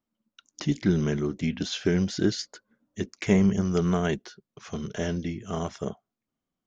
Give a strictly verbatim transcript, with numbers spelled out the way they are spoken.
Titelmelodie des Films ist "It Came in the Night" von Andy Arthur.